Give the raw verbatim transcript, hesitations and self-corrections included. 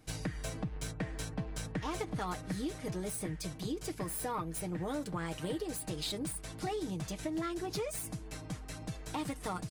Ever thought you could listen to beautiful songs in worldwide radio stations playing in different languages? Ever thought